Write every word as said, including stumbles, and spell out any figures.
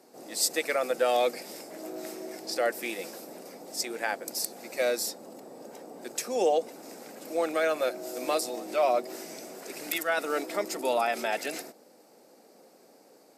You stick it on the dog, start feeding, see what happens. Because the tool is worn right on the, the muzzle of the dog. It can be rather uncomfortable, I imagine.